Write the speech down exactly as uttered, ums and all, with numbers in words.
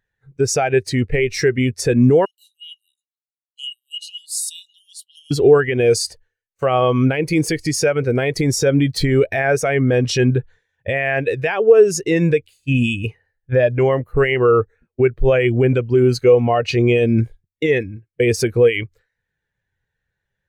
decided to pay tribute to Norm, Saint Louis blues organist from nineteen sixty-seven to nineteen seventy-two, as I mentioned. And that was in the key that Norm Kramer would play When the Blues Go Marching In, in basically.